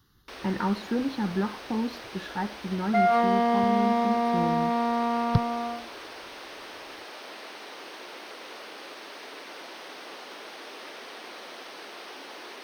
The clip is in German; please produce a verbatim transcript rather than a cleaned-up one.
Ein ausführlicher Blogpost beschreibt die neu hinzugekommenen Funktionen.